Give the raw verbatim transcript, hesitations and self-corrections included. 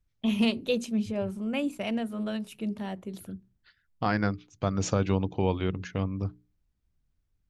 Geçmiş olsun. Neyse en azından üç gün tatilsin. Aynen. Ben de sadece onu kovalıyorum şu anda.